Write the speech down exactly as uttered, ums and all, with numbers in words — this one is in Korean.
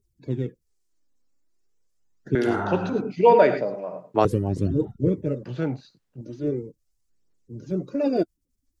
되게 그 아. 겉으로 드러나 있잖아. 맞아, 맞아. 뭐, 뭐였더라? 무슨 무슨 무슨 클라가